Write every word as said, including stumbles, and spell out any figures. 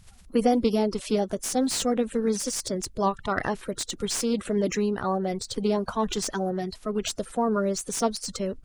We then began to feel that some sort of a resistance blocked our efforts to proceed from the dream element to the unconscious element for which the former is the substitute.